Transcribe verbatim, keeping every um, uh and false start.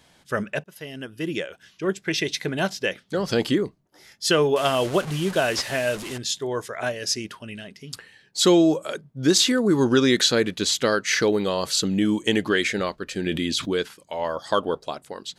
from Epiphan Video. George, appreciate you coming out today. No, thank you. So uh, what do you guys have in store for I S E twenty nineteen? So uh, this year we were really excited to start showing off some new integration opportunities with our hardware platforms.